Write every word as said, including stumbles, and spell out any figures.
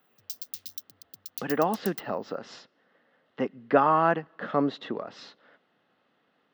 But it also tells us that God comes to us